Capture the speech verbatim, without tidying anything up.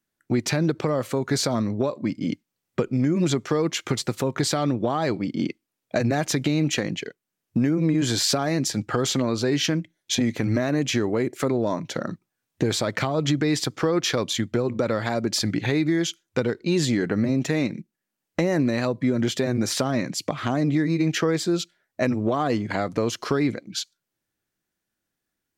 We tend to put our focus on what we eat, but Noom's approach puts the focus on why we eat, and that's a game changer. Noom uses science and personalization so you can manage your weight for the long term. Their psychology-based approach helps you build better habits and behaviors that are easier to maintain. And they help you understand the science behind your eating choices and why you have those cravings.